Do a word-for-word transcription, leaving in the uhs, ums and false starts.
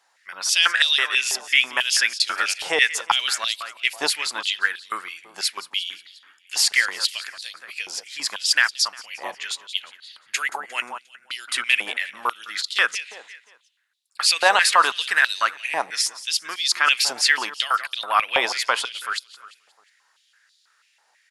Sam Elliott is being menacing to his kids. I was like, if this wasn't a G-rated movie, this would be the scariest fucking thing, because he's going to snap at some point and just, you know, drink one beer too many and murder these kids. So then I started looking at it like, man, this this movie is kind of sincerely dark in a lot of ways, especially the first